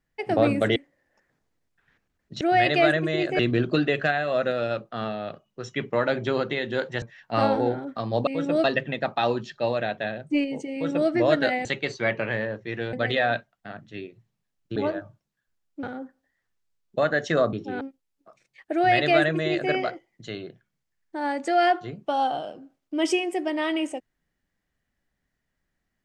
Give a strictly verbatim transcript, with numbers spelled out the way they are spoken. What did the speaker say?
बहुत कभी बढ़िया। इसे। जी, ब्रो मेरे एक बारे ऐसी में चीज है। ये बिल्कुल देखा है। और अ, अ, उसकी प्रोडक्ट जो होती है, जो जैसे अ, हाँ हाँ। वो मोबाइल जी उसमें वो। मोबाइल रखने का पाउच कवर आता है, जी वो, जी वो सब वो भी बहुत, बनाया जैसे कि स्वेटर है, फिर बढ़िया। मैंने। अ, जी जी है। बहुत। हाँ बहुत अच्छी हॉबी थी। हाँ। रो मेरे एक बारे ऐसी में चीज अगर है। बात, जी हाँ जो जी। आप मशीन से बना नहीं सकते।